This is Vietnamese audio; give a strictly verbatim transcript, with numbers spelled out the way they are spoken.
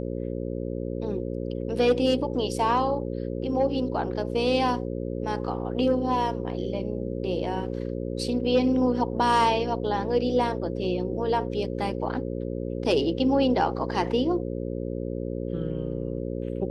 Ừ. Về thì Phúc nghĩ sao cái mô hình quán cà phê mà có điều hòa máy lên để uh, sinh viên ngồi học bài hoặc là người đi làm có thể ngồi làm việc tại quán, thấy cái mô hình đó có khả thi không?